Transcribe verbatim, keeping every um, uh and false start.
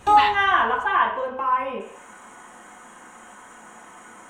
มึงอ่ะรักษาเกินไป